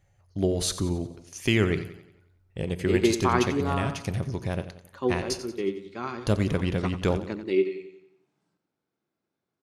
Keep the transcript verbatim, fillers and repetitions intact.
law school theory. And if you're interested in checking that out, you can have a look at it at w w w dot